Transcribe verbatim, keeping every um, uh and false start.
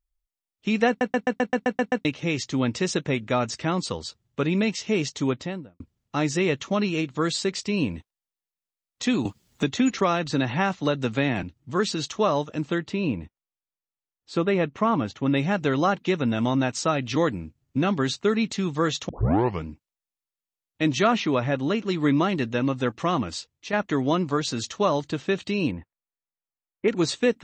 He that make haste to anticipate God's counsels, but he makes haste to attend them. Isaiah twenty-eight verse sixteen. two. The two tribes and a half led the van, verses twelve and thirteen. So they had promised when they had their lot given them on that side Jordan, Numbers thirty-two verse twelve. And Joshua had lately reminded them of their promise, chapter one verses twelve to fifteen. It was fit